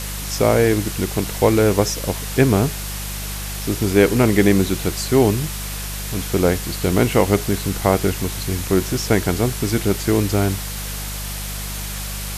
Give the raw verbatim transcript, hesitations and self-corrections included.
Polizei, gibt eine Kontrolle, was auch immer. Das ist eine sehr unangenehme Situation. Und vielleicht ist der Mensch auch jetzt nicht sympathisch, muss es nicht ein Polizist sein, kann sonst eine Situation sein.